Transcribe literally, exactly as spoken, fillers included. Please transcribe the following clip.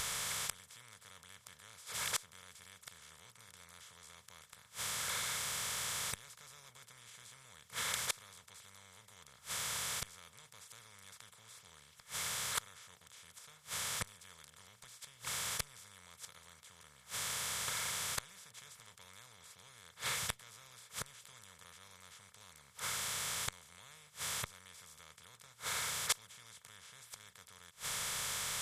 Полетим на корабле «Пегас» собирать редких животных для нашего зоопарка. Я сказал об этом еще зимой, сразу после Нового года, и заодно поставил несколько условий. Хорошо учиться, не делать глупостей и не заниматься авантюрами. Алиса честно выполняла условия, и, казалось, ничто не угрожало нашим планам. Но в мае, за месяц до отлета, случилось происшествие, которое...